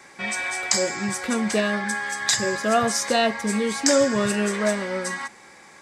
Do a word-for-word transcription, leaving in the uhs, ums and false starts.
Curtains come down, chairs are all stacked and there's no one around.